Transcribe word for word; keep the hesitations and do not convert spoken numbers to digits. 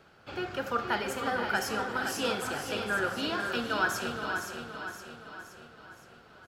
Que fortalece la educación con ciencia, tecnología e innovación.